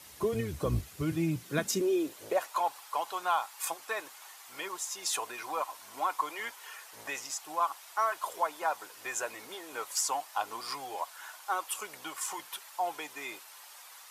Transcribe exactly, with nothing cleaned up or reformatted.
connus comme Pelé, Platini, Bergkamp, Cantona, Fontaine, mais aussi sur des joueurs moins connus, des histoires incroyables des années mille neuf cents à nos jours. Un truc de foot en B D